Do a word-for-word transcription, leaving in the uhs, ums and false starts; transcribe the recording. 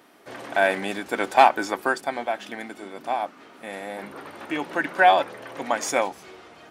I made it to the top. This is the first time I've actually made it to the top, and feel pretty proud of myself.